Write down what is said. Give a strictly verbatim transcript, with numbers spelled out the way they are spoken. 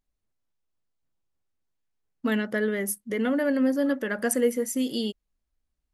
Bueno, tal vez. De nombre no me suena, pero acá se le dice así